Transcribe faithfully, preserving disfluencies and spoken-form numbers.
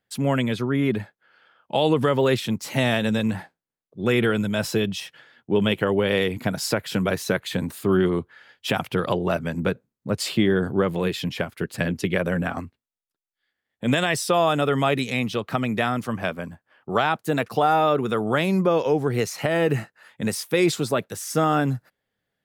this morning is read all of Revelation ten, and then later in the message, we'll make our way kind of section by section through chapter eleven. But let's hear Revelation chapter ten together now. And then I saw another mighty angel coming down from heaven, wrapped in a cloud with a rainbow over his head, and his face was like the sun,